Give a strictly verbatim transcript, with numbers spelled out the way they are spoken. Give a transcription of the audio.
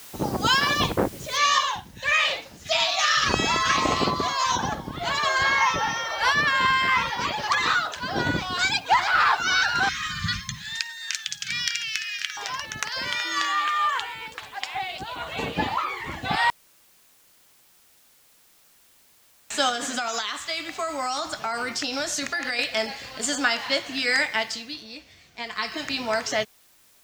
So this is our last day before Worlds. Our routine was super great, and this is my fifth year at G B E, and I couldn't be more excited.